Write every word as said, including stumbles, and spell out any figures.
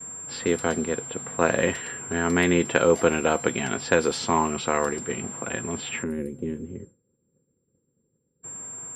see if I can get it to play. I, mean, I may need to open it up again. It says a song is already being played. Let's try it again here.